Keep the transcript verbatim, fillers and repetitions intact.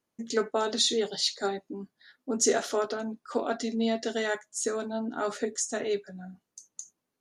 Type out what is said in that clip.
globale Schwierigkeiten, und sie erfordern koordinierte Reaktionen auf höchster Ebene.